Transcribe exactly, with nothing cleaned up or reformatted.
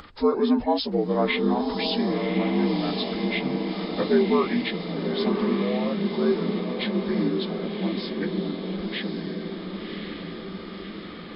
For it was impossible that I should not perceive my new emancipation, that they were each of them something more and greater than the true beings I had once ignorantly pictured.